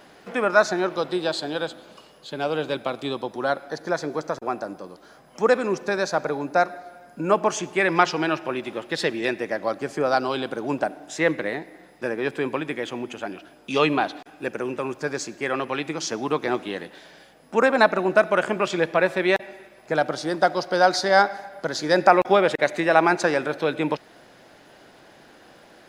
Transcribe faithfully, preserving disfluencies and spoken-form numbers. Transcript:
De verdad, señor Cotilla, señores senadores del Partido Popular, es que las encuestas aguantan todo. Prueben ustedes a preguntar, no por si quieren más o menos políticos, que es evidente que a cualquier ciudadano hoy le preguntan, siempre, ¿eh? desde que yo estoy en política y son muchos años, y hoy más, le preguntan ustedes si quiere o no políticos, seguro que no quiere. Prueben a preguntar, por ejemplo, si les parece bien que la presidenta Cospedal sea presidenta los jueves en Castilla-La Mancha y el resto del tiempo